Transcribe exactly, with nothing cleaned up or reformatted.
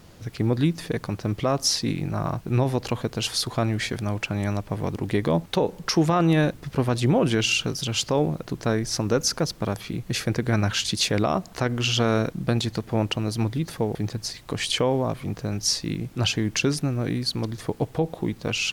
takiej modlitwie, kontemplacji, na nowo trochę też wsłuchaniu się w nauczanie Jana Pawła drugiego. To czuwanie prowadzi młodzież zresztą tutaj sądecka z parafii świętego Jana Chrzciciela. Także będzie to połączone z modlitwą w intencji Kościoła, w intencji naszej ojczyzny, no i z modlitwą o pokój też